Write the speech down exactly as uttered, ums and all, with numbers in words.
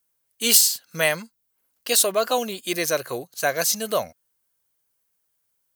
इस, मेम, केशबआ गावनि इरेजारखौ जागासिनो दं।